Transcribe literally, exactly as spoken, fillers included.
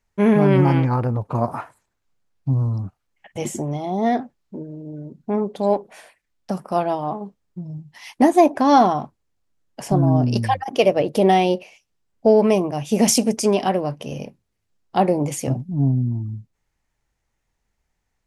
う何、何ん。があるのか。うん。ですね。うん。本当。だから、うん、なぜか、うその、行かん。なければいけない方面が東口にあるわけ、あるんですうよ。ん。